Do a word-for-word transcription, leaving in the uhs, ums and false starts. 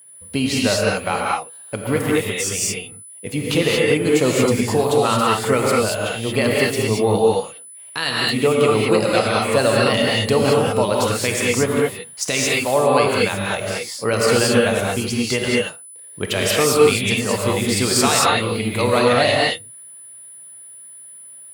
Beast lurking about. A griffin it would seem. If you kill it, bring the trophy to the quartermaster's crow's perch, and you'll get a fitting reward. And if you don't give a whit about your fellow men, and don't have the bollocks to face a griffin, stay far away from that place, or else you'll end up at a beastly dinner. Which I suppose means if you're feeling suicidal, you can go right ahead.